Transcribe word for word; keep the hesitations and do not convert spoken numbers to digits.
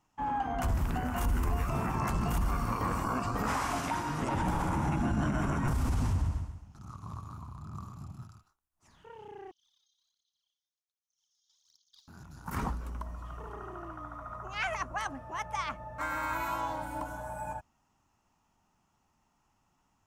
What the?